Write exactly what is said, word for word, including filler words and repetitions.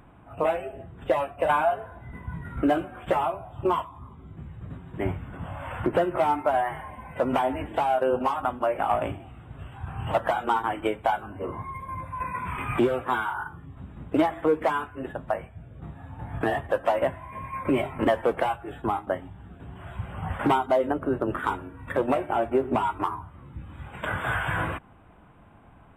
lấy cho trái nâng cháu ngọc nè chân con về trong đây đi xa rư máu đâm bấy hỏi và cả mà hãy dây ta nông dù yêu thả nhẹ tôi ca cứ sắp bày nè sắp bày á nhẹ nè tôi ca cứ smart đây mà đây nó cứ tầm khẳng thứ mấy ở dưới bà màu